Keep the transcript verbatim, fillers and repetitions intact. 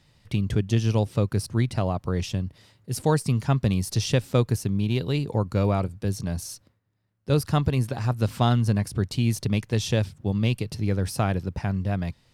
to a digital-focused retail operation is forcing companies to shift focus immediately or go out of business. Those companies that have the funds and expertise to make this shift will make it to the other side of the pandemic.